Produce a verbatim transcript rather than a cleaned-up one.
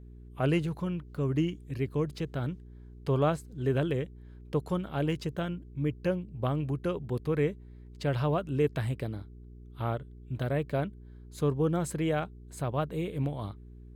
ᱟᱞᱮ ᱡᱚᱠᱷᱚᱱ ᱠᱟᱹᱣᱰᱤ ᱨᱮᱠᱚᱨᱰ ᱪᱮᱛᱟᱱ ᱛᱚᱞᱟᱥ ᱞᱮᱫᱟᱞᱮ ᱛᱚᱠᱷᱚᱱ ᱟᱞᱮ ᱪᱮᱛᱟᱱ ᱢᱤᱫᱴᱟᱝ ᱵᱟᱝ ᱵᱩᱴᱟᱹ ᱵᱚᱛᱚᱨᱮ ᱪᱟᱲᱦᱟᱣᱟᱫ ᱞᱮ ᱛᱟᱦᱮᱸ ᱠᱟᱱᱟ ᱟᱨ ᱫᱟᱨᱟᱭᱠᱟᱱ ᱥᱚᱨᱵᱚᱱᱟᱥ ᱨᱮᱭᱟᱜ ᱥᱟᱵᱟᱫ ᱮ ᱮᱢᱚᱜᱼᱟ ᱾